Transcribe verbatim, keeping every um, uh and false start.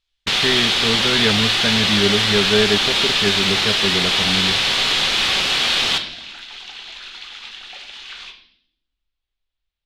Que todos deberíamos tener ideologías de derecha porque eso es lo que apoya a la familia.